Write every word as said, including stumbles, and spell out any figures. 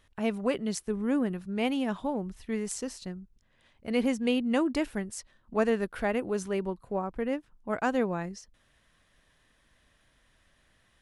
I have witnessed the ruin of many a home through this system, and it has made no difference whether the credit was labeled cooperative or otherwise.